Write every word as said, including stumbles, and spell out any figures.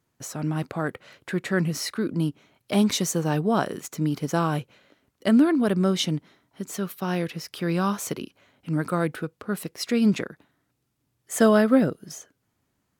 on my part to return his scrutiny, anxious as I was to meet his eye, and learn what emotion had so fired his curiosity in regard to a perfect stranger. So I rose.